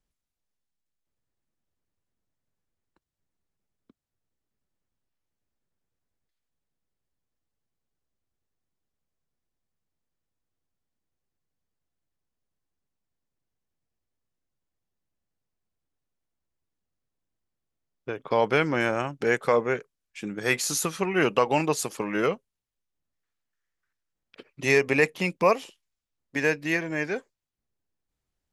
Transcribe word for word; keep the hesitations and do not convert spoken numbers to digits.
B K B mi ya? B K B şimdi Hex'i sıfırlıyor. Dagon'u da sıfırlıyor. Diğer Black King var. Bir de diğeri neydi?